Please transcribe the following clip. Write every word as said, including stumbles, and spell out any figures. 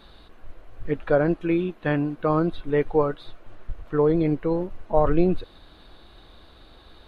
It currently then turns lakewards, flowing into Orleans.